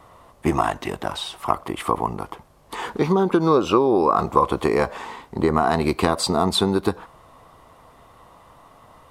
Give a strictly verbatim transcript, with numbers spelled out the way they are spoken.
»Wie meint ihr das?« fragte ich verwundert. »Ich meinte nur so«, antwortete er, indem er einige Kerzen anzündete.